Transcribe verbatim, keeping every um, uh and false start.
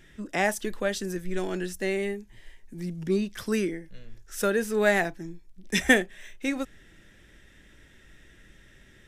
Ask your questions if you don't understand. Be clear. Mm. So this is what happened. He was